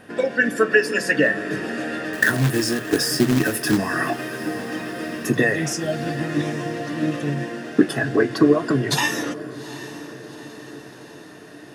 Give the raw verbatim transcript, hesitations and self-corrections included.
Open for business again. Come visit the city of tomorrow. Today. We can't wait to welcome you.